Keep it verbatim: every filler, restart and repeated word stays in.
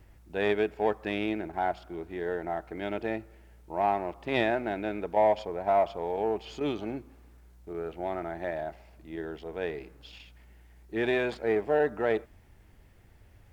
David, fourteen, in high school here in our community. Ronald, ten, and then the boss of the household, Susan, who is one and a half years of age. It is a very great